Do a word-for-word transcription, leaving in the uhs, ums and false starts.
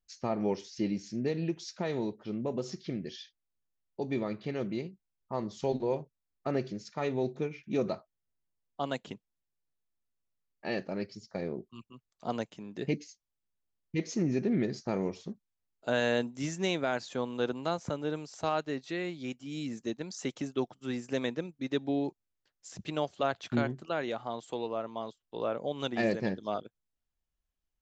Star Wars serisinde Luke Skywalker'ın babası kimdir? Obi-Wan Kenobi, Han Solo, Anakin Skywalker, Yoda. Anakin. Evet, Anakin Skywalker. Hı hı. Anakin'di. Hepsi, hepsini izledin mi Star Wars'un? Ee, Disney versiyonlarından sanırım sadece yediyi izledim. sekiz dokuzu izlemedim. Bir de bu spin-off'lar Hı hı. çıkarttılar ya, Han Solo'lar, Man Solo'lar. Onları Evet, izlemedim evet. abi.